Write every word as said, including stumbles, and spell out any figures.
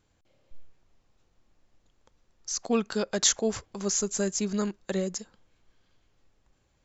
сколько очков в ассоциативном ряде